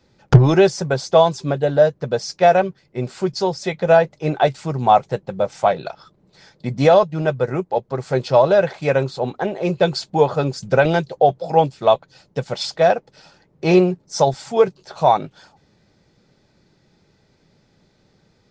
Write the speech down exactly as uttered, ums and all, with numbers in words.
boere se bestaansmiddele te beskerm en voedselsekerheid en uitvoermarkte te beveilig. Die D A doen 'n beroep op provinsiale regerings om inentingspogings dringend op grondvlak te verskerp en sal voortgaan